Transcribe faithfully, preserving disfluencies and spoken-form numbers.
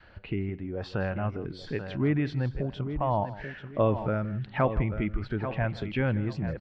Turkey, the U S A, and others. It really is an important part of um, helping people through the cancer journey, isn't it?